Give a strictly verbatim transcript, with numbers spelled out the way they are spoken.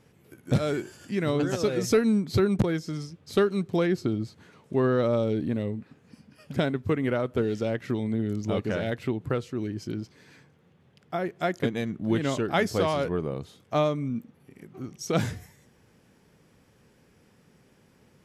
uh, you know, really? c- certain certain places, certain places were, uh, you know, kind of putting it out there as actual news, like okay. as actual press releases. I, I could, and, and which you know, certain I places saw it, were those? Um, so